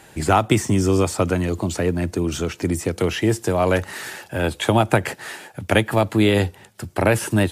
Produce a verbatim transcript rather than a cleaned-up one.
zápisníc zo zasadania, dokonca jedna je to už zo štyridsiateho šiesteho ale čo ma tak prekvapuje, to presné